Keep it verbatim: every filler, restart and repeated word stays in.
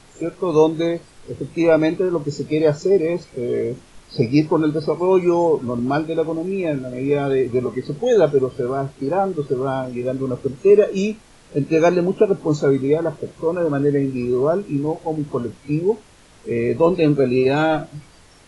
¿cierto? Donde efectivamente lo que se quiere hacer es eh, seguir con el desarrollo normal de la economía en la medida de, de lo que se pueda, pero se va estirando, se va llegando a una frontera, y entregarle mucha responsabilidad a las personas de manera individual y no como un colectivo, eh, donde en realidad